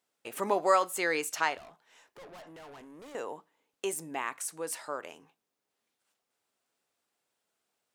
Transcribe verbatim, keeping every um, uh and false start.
from a World Series title. But what no one knew is Max was hurting.